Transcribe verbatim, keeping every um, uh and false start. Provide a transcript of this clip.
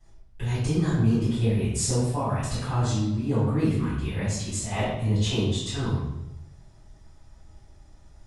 But I did not mean to carry it so far as to cause you real grief, my dearest, he said, in a changed tone.